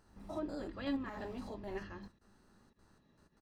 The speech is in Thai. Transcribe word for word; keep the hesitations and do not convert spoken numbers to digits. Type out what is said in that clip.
คนอื่นก็ยังมากันไม่ครบเลยนะคะ